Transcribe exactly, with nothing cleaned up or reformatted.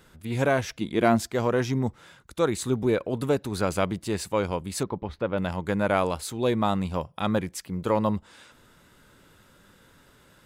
Vyhrážky iránskeho režimu, ktorý sľubuje odvetu za zabitie svojho vysokopostaveného generála Sulejmányho americkým dronom,